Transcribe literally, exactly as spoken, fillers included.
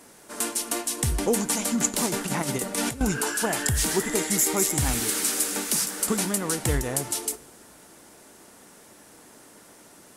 Oh, look at that huge pipe behind it. Holy crap. Look at that huge pipe behind it. Put your minute right there, Dad.